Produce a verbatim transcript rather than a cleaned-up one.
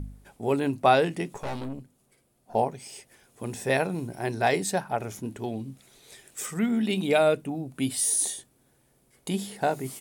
wollen balde kommen. Horch, von fern ein leiser Harfenton. Frühling, ja, du bist's, dich hab ich